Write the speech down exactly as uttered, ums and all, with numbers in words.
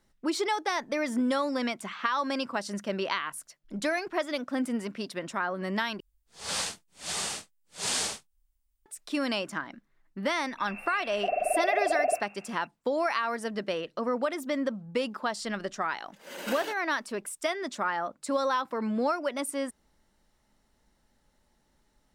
We should note that there is no limit to how many questions can be asked. During President Clinton's impeachment trial in the nineties, it's Q and A time. Then, on Friday, senators are expected to have four hours of debate over what has been the big question of the trial: whether or not to extend the trial to allow for more witnesses